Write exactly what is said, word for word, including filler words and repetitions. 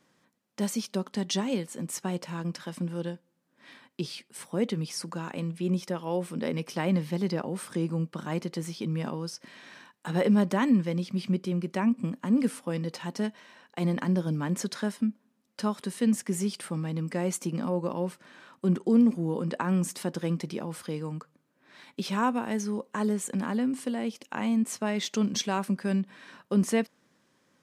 dass ich Doktor Giles in zwei Tagen treffen würde. Ich freute mich sogar ein wenig darauf und eine kleine Welle der Aufregung breitete sich in mir aus. Aber immer dann, wenn ich mich mit dem Gedanken angefreundet hatte, einen anderen Mann zu treffen, tauchte Finns Gesicht vor meinem geistigen Auge auf und Unruhe und Angst verdrängte die Aufregung. Ich habe also alles in allem vielleicht ein, zwei Stunden schlafen können und selbst